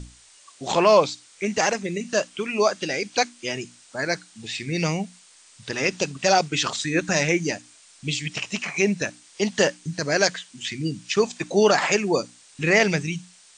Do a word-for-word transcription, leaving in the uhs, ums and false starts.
وخلاص. انت عارف ان انت طول الوقت لعيبتك يعني بقالك موسمين اهو، انت لعيبتك بتلعب بشخصيتها هي مش بتكتيكك انت. انت انت بقالك موسمين شفت كوره حلوه لريال مدريد؟